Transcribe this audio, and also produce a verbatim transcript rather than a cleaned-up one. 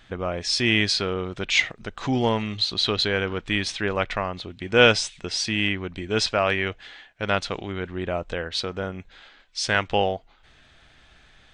by C, so the tr the coulombs associated with these three electrons would be this, the C would be this value, and that's what we would read out there. So then sample